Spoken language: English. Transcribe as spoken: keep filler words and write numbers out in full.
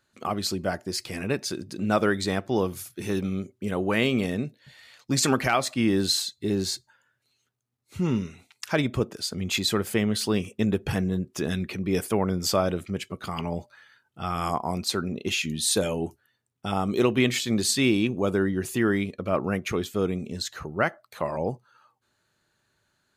obviously back this candidate. It's another example of him, you know, weighing in. Lisa Murkowski is, is, hmm, how do you put this? I mean, she's sort of famously independent and can be a thorn in the side of Mitch McConnell uh, on certain issues. So um, it'll be interesting to see whether your theory about ranked choice voting is correct, Carl.